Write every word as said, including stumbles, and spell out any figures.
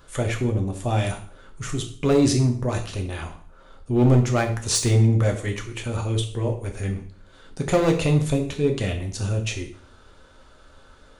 fresh wood on the fire, which was blazing brightly now. The woman drank the steaming beverage which her host brought with him. The colour came faintly again into her cheek.